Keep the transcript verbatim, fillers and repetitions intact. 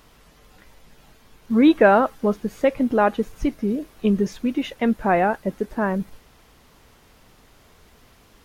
Riga was the second largest city in the Swedish Empire at the time.